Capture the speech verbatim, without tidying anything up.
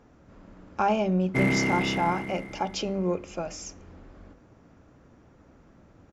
I am meeting Sasha at Tah Ching Road first